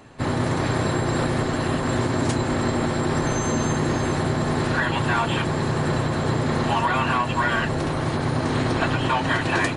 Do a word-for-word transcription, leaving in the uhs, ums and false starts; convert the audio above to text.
Township, on Roundhouse Road, at the Silver Tank.